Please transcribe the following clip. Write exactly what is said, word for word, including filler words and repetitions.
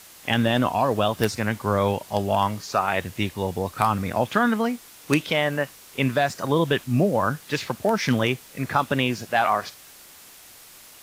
and then our wealth is going to grow alongside the global economy. Alternatively, we can invest a little bit more disproportionately in companies that are